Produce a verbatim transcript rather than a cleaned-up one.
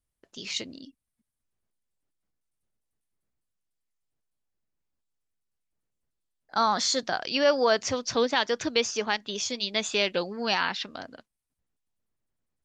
迪士尼。嗯，是的，因为我从从小就特别喜欢迪士尼那些人物呀什么的。